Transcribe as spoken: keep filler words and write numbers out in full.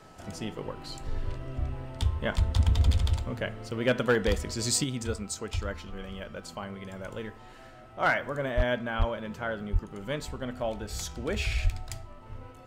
and see if it works. Yeah. Okay, so we got the very basics. As you see, he doesn't switch directions or anything yet. That's fine, we can add that later. Alright, we're going to add now an entirely new group of events. We're going to call this Squish.